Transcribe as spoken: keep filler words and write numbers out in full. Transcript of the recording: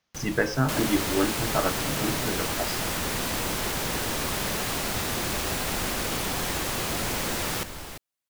sie besser an die hohen Temperaturen angepasst.